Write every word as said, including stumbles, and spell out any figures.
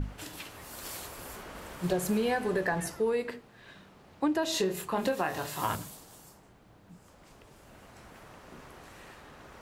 Und das Meer wurde ganz ruhig und das Schiff konnte weiterfahren.